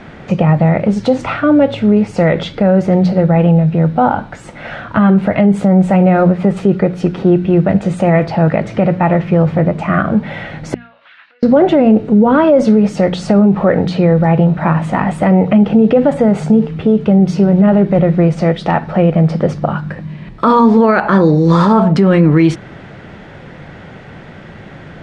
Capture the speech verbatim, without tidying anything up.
together is just how much research goes into the writing of your books. Um, for instance, I know with The Secrets You Keep, you went to Saratoga to get a better feel for the town. So I was wondering, why is research so important to your writing process? And, and can you give us a sneak peek into another bit of research that played into this book? Oh, Laura, I love doing research.